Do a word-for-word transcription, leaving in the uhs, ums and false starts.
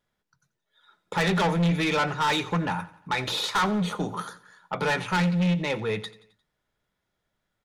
Paid â gofyn i fi lanhau hwnna, mae'n llawn llwch a byddai'n rhaid i mi newid.